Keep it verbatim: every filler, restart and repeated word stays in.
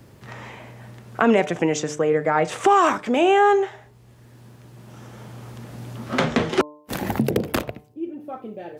I'm gonna have to finish this later, guys. Fuck, man! Even fucking better.